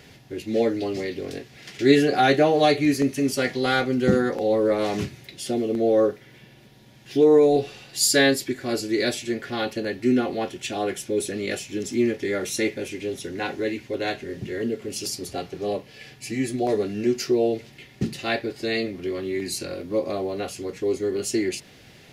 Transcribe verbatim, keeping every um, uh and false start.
There's more than one way of doing it. The reason I don't like using things like lavender or um, some of the more floral scents because of the estrogen content. I do not want the child exposed to any estrogens, even if they are safe estrogens. They're not ready for that. Their, their endocrine system is not developed. So use more of a neutral type of thing. Do you want to use, uh, uh, well, not so much rosemary, but let's say you're